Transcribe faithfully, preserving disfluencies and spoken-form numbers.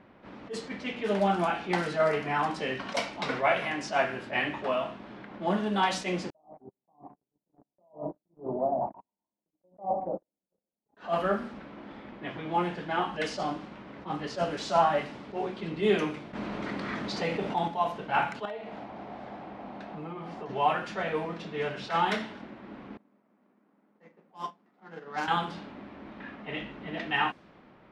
This particular one right here is already mounted on the right-hand side of the fan coil. One of the nice things about this pump is we can install it either way. Take off the cover, and if we wanted to mount this on, on this other side, what we can do is take the pump off the back plate, move the water tray over to the other side, take the pump, turn it around, and it, and it mounts.